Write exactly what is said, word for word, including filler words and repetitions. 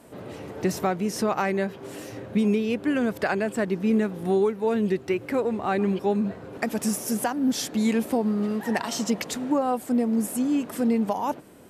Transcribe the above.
Das war wie so eine, wie Nebel und auf der anderen Seite wie eine wohlwollende Decke um einen rum. Einfach das Zusammenspiel vom, von der Architektur, von der Musik, von den Worten.